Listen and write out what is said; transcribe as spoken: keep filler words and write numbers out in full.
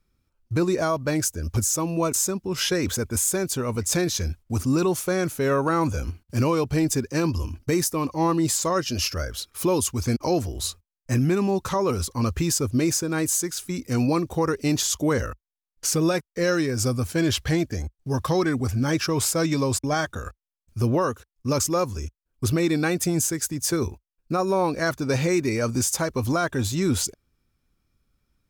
Billy Al Bankston put somewhat simple shapes at the center of attention with little fanfare around them. An oil-painted emblem based on Army sergeant stripes floats within ovals, and minimal colors on a piece of masonite six feet and one quarter inch square. Select areas of the finished painting were coated with nitrocellulose lacquer. The work, Lux Lovely, was made in nineteen sixty-two, not long after the heyday of this type of lacquer's use